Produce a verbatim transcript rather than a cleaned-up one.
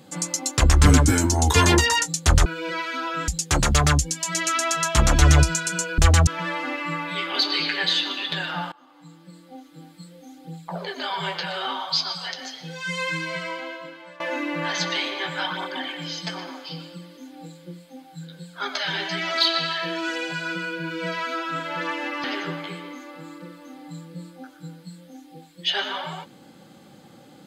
Bébé mon grand. Livre spéculation du dehors. Dedans et dehors en sympathie. Aspect inapparent de l'existence. Intérêt émotionnel. Développé. J'avance.